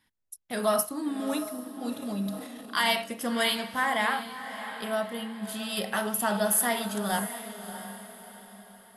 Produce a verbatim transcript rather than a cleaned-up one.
Eu gosto muito, muito, muito. A época que eu morei no Pará, eu aprendi a gostar do açaí de lá.